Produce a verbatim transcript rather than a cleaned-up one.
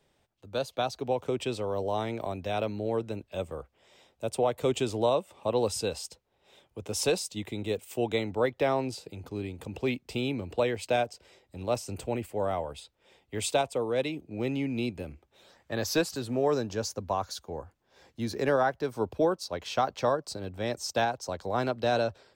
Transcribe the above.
The best basketball coaches are relying on data more than ever. That's why coaches love Hudl Assist. With Assist, you can get full game breakdowns, including complete team and player stats, in less than twenty-four hours. Your stats are ready when you need them. And Assist is more than just the box score. Use interactive reports like shot charts and advanced stats like lineup data